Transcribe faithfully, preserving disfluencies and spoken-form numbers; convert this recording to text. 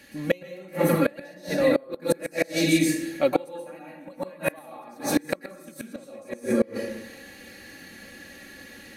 made from the bench, you know, look at the X Gs, uh, goals nine point nine five. So it comes to two